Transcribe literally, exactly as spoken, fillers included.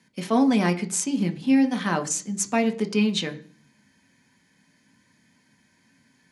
If only I could see him here in the house, in spite of the danger.